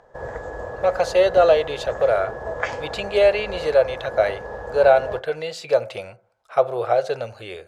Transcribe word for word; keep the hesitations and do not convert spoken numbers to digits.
माखासे दालाय दैसाफोरा मिथिंगायारि निजिरानि थाखाय गोरान बोथोरनि सिगांथिं हाब्रु हा जोनोम होयो।